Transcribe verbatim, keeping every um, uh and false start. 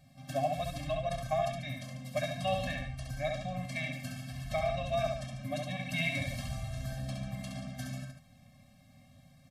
मोहम्मद मुनव्वर खान के प्रयत्नों से रसूल के कारोबार मंजूर किए गए।